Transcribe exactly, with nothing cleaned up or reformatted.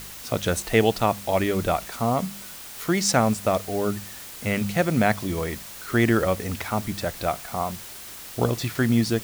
such as tabletop audio dot com, free sounds dot org, and Kevin MacLeod, creator of incompetech dot com. Royalty-free music